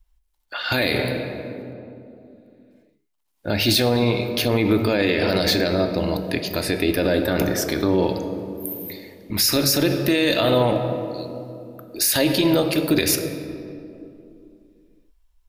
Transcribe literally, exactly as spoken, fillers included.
はい。あ非常に興味深い話だなと思って聞かせていただいたんですけど、それ、それってあの最近の曲ですか？